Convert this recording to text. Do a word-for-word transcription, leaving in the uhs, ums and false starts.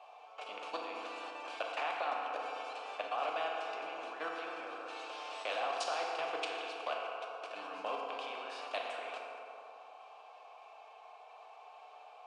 including attack objects, an automatic dimming rear view mirror, an outside temperature display, and remote keyless entry.